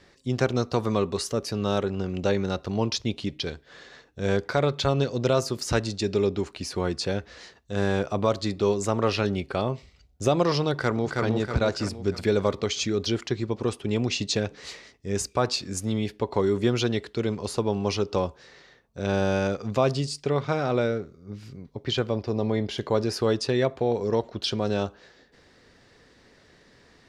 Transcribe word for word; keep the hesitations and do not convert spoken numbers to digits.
internetowym albo stacjonarnym, dajmy na to mączniki czy e, karaczany, od razu wsadzić je do lodówki, słuchajcie, e, a bardziej do zamrażalnika. Zamrożona karmówka, karmówka nie traci karmówka. zbyt wiele wartości odżywczych i po prostu nie musicie spać z nimi w pokoju. Wiem, że niektórym osobom może to e, wadzić trochę, ale w, opiszę wam to na moim przykładzie. Słuchajcie, ja po roku trzymania